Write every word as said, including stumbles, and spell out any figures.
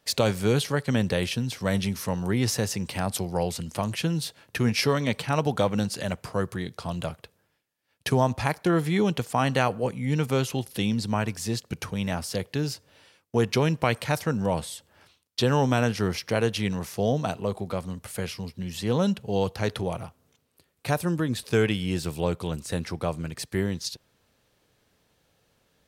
diverse recommendations ranging from reassessing council roles and functions to ensuring accountable governance and appropriate conduct. To unpack the review and to find out what universal themes might exist between our sectors, we're joined by Catherine Ross, General Manager of Strategy and Reform at Local Government Professionals New Zealand, or Taituara. Catherine brings thirty years of local and central government experience.